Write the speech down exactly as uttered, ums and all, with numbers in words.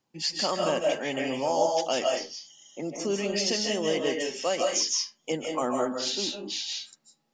use combat training of all types, including simulated fights in armored suits.